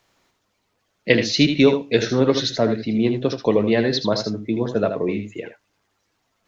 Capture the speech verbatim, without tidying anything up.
El sitio es uno de los establecimientos coloniales más antiguos de la provincia.